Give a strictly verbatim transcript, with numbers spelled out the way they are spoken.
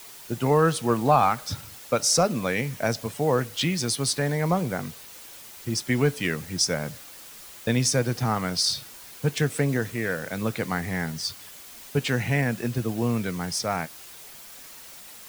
The doors were locked, but suddenly, as before, Jesus was standing among them. "Peace be with you," he said. Then he said to Thomas, "Put your finger here and look at my hands. Put your hand into the wound in my side.